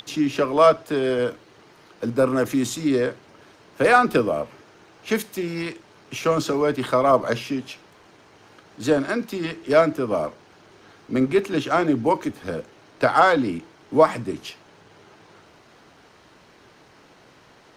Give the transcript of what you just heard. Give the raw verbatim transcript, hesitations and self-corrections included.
شي شغلات الدرنفيسية فيا انتظار. شفتي شلون سويتي خراب عشك؟ زين انت يا انتظار من قلت لك اني بوقتها تعالي وحدك